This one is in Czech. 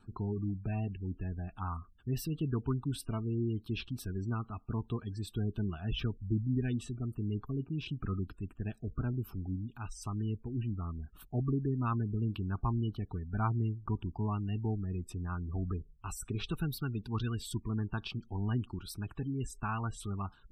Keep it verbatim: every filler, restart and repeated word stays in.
v kódu B dva T V A. Ve světě doplňků stravy je těžký se vyznat a proto existuje tenhle e-shop. Vybírají se tam ty nejkvalitnější produkty, které opravdu fungují a sami je používáme. V oblibě máme bylinky na paměť, jako je brahmy, gotu kola nebo medicinální houby. A s Krištofem jsme vytvořili suplementační online kurz, na který je stále sleva